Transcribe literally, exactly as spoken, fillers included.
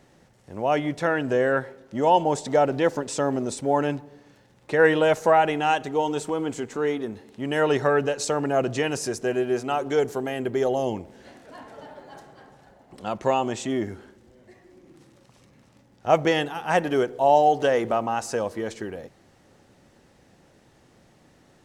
And while you turned there, you almost got a different sermon this morning. Carrie left Friday night to go on this women's retreat, and you nearly heard that sermon out of Genesis, that it is not good for man to be alone. I promise you. I've been, I had to do it all day by myself yesterday.